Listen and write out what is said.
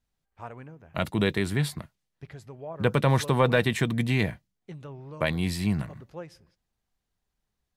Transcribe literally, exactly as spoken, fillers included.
Откуда это известно? Да потому что вода течет где? По низинам.